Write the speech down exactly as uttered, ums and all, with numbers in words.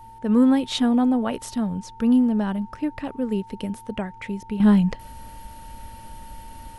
The moonlight shone on the white stones, bringing them out in clear-cut relief against the dark trees behind.